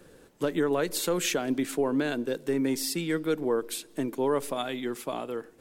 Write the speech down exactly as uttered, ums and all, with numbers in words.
Let your light so shine before men that they may see your good works and glorify your Father